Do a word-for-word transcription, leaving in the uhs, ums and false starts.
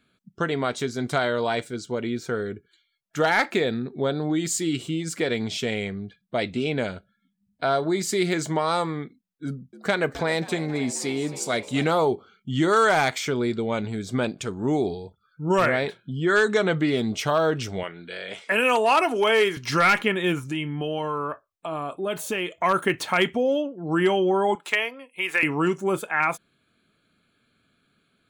pretty much his entire life is what he's heard. Draken, when we see he's getting shamed by Dina, uh, we see his mom kind of planting these seeds, like, you know, you're actually the one who's meant to rule. Right. right. You're going to be in charge one day. And in a lot of ways, Draken is the more, uh, let's say, archetypal real-world king. He's a ruthless ass.